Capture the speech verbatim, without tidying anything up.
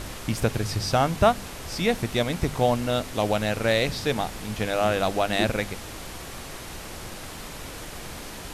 pista trecentosessanta, sia effettivamente con la One R S, ma in generale la One R che